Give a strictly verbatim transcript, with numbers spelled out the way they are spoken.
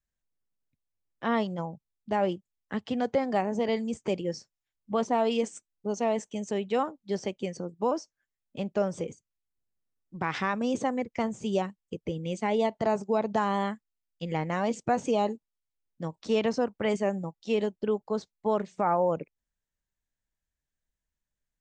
Ay, no, David, aquí no te vengas a hacer el misterioso. Vos sabías, vos sabes quién soy yo, yo sé quién sos vos. Entonces, bájame esa mercancía que tenés ahí atrás guardada en la nave espacial. No quiero sorpresas, no quiero trucos, por favor.